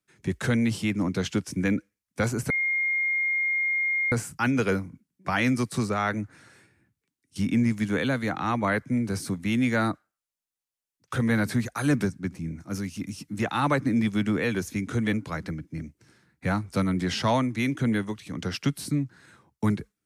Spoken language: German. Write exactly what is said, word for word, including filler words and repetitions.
wir können nicht jeden unterstützen, denn das ist das andere Bein sozusagen. Je individueller wir arbeiten, desto weniger können wir natürlich alle bedienen. Also ich, ich, wir arbeiten individuell, deswegen können wir eine Breite mitnehmen. Ja, sondern wir schauen, wen können wir wirklich unterstützen und